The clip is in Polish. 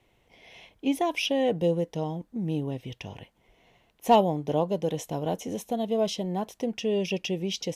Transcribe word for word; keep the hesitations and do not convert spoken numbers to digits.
I zawsze były to miłe wieczory. Całą drogę do restauracji zastanawiała się nad tym, czy rzeczywiście